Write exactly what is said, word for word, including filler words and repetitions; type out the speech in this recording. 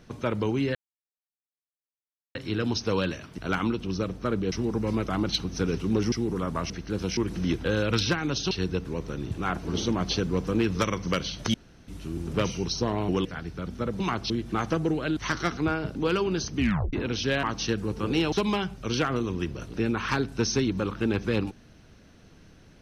التربوية الى مستوى العام. اللي عملت وزاره التربيه شهور ربما ما تعملش خمس سنوات وما شهور ولا اربع شهور في ثلاثه شهور كبير. آه رجعنا الشهادات الوطنيه. نعرفوا سمعه الشهاده الوطنيه تضررت برشا ثلاثين بالمئة ولا على اطار التربيه ما عادش نعتبروا ان حققنا ولو نسبيا ارجاع الشهاده الوطنيه ثم رجعنا للانضباط لان حاله تسيب لقينا فيها